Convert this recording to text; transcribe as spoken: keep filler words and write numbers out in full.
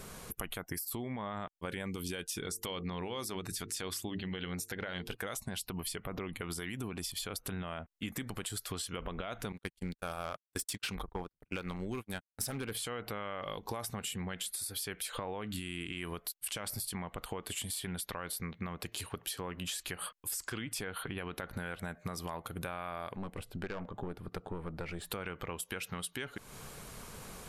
Пакеты из ЦУМа, в аренду взять сто одну розу, вот эти вот все услуги были в Инстаграме прекрасные, чтобы все подруги обзавидовались и все остальное. И ты бы почувствовал себя богатым, каким-то достигшим какого-то определенного уровня. На самом деле все это классно очень мэчится со всей психологией, и вот в частности мой подход очень сильно строится на, на вот таких вот психологических вскрытиях, я бы так, наверное, это назвал, когда мы просто берем какую-то вот такую вот даже историю про успешный успех.